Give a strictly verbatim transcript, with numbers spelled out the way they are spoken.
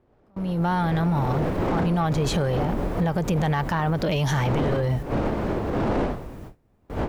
ก็มีบ้างนะหมอตอนนี้นอนเฉยๆแล้วแล้วก็จินตนาการว่าตัวเองหายไปเลย